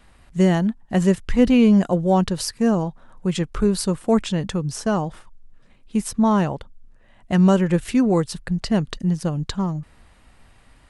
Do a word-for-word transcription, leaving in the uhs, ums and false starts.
Then, as if pitying a want of skill which had proved so fortunate to himself, he smiled, and muttered a few words of contempt in his own tongue.